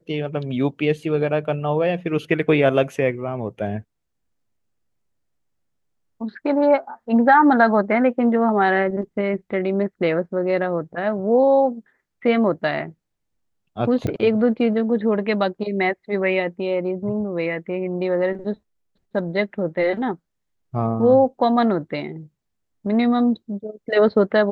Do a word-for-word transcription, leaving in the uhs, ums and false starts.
कि मतलब यूपीएससी वगैरह करना होगा या फिर उसके लिए कोई अलग से एग्जाम होता है? उसके लिए एग्जाम अलग होते हैं, लेकिन जो हमारा जैसे स्टडी में सिलेबस वगैरह होता है वो सेम होता है। कुछ अच्छा। एक दो चीजों को छोड़ के बाकी मैथ्स भी वही आती है, रीजनिंग भी वही आती है, हिंदी वगैरह जो सब्जेक्ट होते हैं ना हाँ। वो कॉमन होते हैं। मिनिमम जो सिलेबस होता है